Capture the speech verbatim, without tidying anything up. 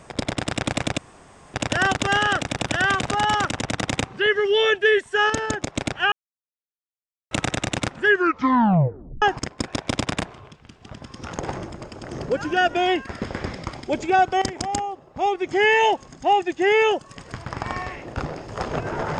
Alpha! Alpha! Zebra one, descend! Alpha! Zebra two! What you got, B? What you got, B? Hold! Hold the kill! Hold the kill!